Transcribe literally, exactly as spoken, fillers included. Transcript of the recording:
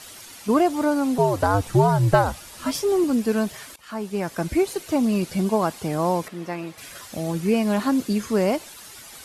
노래 부르는 거 나 좋아한다 하시는 분들은 다 이게 약간 필수템이 된 것 같아요. 굉장히 어, 유행을 한 이후에